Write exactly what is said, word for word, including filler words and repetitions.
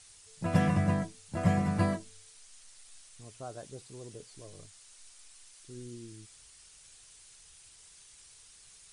I'll try that just a little bit slower. Three.